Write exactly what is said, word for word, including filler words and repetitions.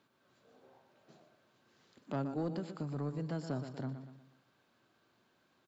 Погода в Коврове на завтра.